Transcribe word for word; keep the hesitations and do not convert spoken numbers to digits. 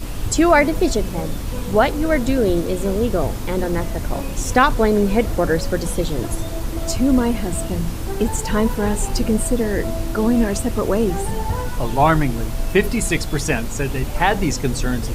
To our division head, what you are doing is illegal and unethical. Stop blaming headquarters for decisions. To my husband, it's time for us to consider going our separate ways. Alarmingly, fifty-six percent said they'd had these concerns